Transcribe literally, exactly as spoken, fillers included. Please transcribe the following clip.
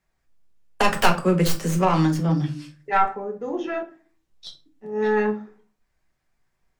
Так, так, вибачте, з вами, з вами. Дякую дуже. Е,